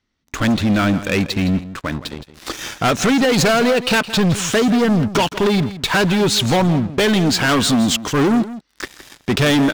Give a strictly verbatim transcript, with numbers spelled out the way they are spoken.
twenty-ninth, eighteen twenty. Uh, three days earlier, Captain Fabian Gottlieb Thaddeus von Bellingshausen's crew became